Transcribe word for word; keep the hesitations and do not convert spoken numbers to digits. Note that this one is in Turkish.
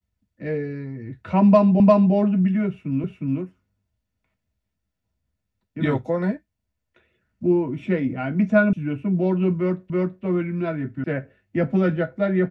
Ee, Kanban Bomban Board'u biliyorsundur. Yok, o ne? Bu şey, yani bir tane çiziyorsun. Board'u Word, Word'da bölümler yapıyor. İşte yapılacaklar, yap